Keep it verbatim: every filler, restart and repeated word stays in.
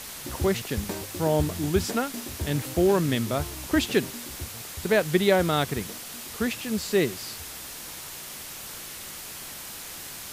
question from listener and forum member Christian. It's about video marketing. Christian says,